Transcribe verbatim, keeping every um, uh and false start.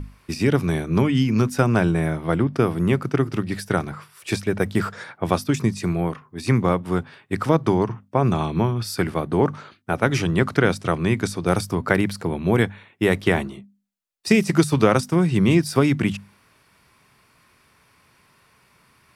резервная, но и национальная валюта в некоторых других странах, в числе таких Восточный Тимор, Зимбабве, Эквадор, Панама, Сальвадор, а также некоторые островные государства Карибского моря и Океании. Все эти государства имеют свои причины